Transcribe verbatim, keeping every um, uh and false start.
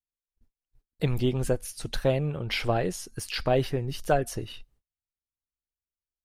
Im Gegensatz zu Tränen und Schweiß ist Speichel nicht salzig.